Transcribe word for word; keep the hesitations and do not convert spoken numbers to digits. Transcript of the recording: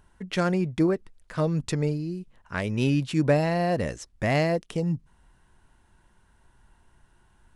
Johnny Do It, come to me. I need you bad as bad can